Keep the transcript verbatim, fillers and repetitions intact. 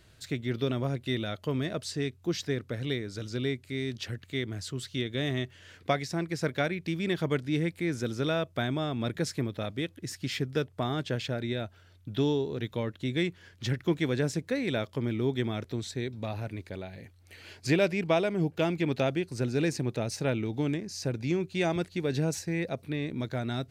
इसके गिरदोनवाह के इलाकों में अब से कुछ देर पहले ज़लज़ले के झटके महसूस किए गए हैं। पाकिस्तान के सरकारी टीवी ने खबर दी है कि ज़लज़ला पैमा मरकज़ के मुताबिक इसकी शिद्दत पाँच आशारिया दो रिकॉर्ड की गई। झटकों की वजह से कई इलाकों में लोग इमारतों से बाहर निकल आए। ज़िला दीरबाला में हुक्काम के मुताबिक ज़लज़ले से मुतासरा लोगों ने सर्दियों की आमद की वजह से अपने मकानात